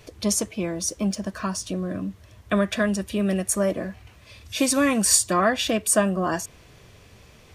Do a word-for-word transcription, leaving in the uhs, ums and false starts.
disappears into the costume room and returns a few minutes later. She's wearing star-shaped sunglasses